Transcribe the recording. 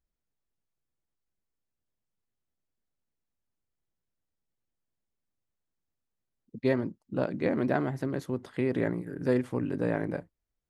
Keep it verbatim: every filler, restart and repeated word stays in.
جامد، لا جامد يا عم، حسام اسود خير يعني، زي الفل ده يعني ده.